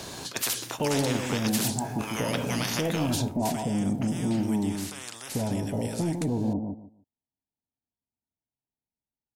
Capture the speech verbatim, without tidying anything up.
All has been a happy day. Certainly has not been an easy journey, but I think it was